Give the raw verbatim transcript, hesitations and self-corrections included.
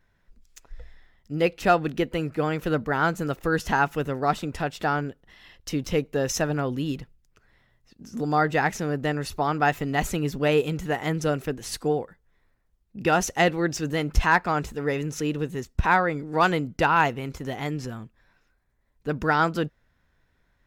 Nick Chubb would get things going for the Browns in the first half with a rushing touchdown to take the seven oh lead. Lamar Jackson would then respond by finessing his way into the end zone for the score. Gus Edwards would then tack on to the Ravens' lead with his powering run and dive into the end zone. The Browns would